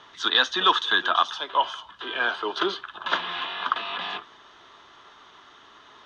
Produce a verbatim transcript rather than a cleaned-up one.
Zuerst die Luftfilter ab.